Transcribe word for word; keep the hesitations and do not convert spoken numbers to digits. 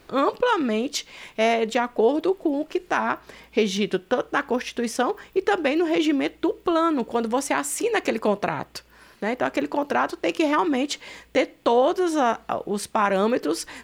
amplamente é, de acordo com o que está regido tanto na Constituição e também no regimento do plano, quando você assina aquele contrato. Né? Então, aquele contrato tem que realmente ter todos a, os parâmetros